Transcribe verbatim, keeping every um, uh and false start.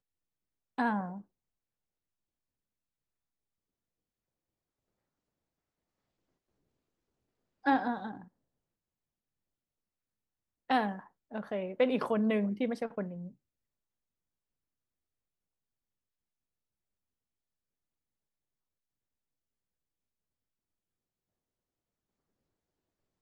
อ่าอ่าอ่าอ่าอ่าโอเคเป็นอีกคนหนึ่งที่ไม่ใช่คนนี้